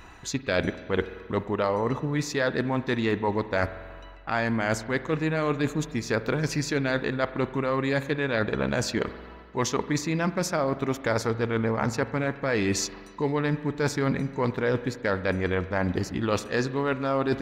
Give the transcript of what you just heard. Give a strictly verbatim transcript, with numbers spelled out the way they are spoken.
universitario, fue procurador judicial en Montería y Bogotá. Además, fue coordinador de justicia transicional en la Procuraduría General de la Nación. Por su oficina han pasado otros casos de relevancia para el país, como la imputación en contra del fiscal Daniel Hernández y los exgobernadores